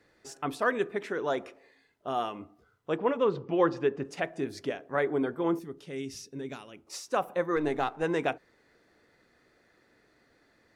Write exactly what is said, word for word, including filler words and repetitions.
I'm starting to picture it like, um, like one of those boards that detectives get, right? When they're going through a case and they got like stuff everywhere and they got, then they got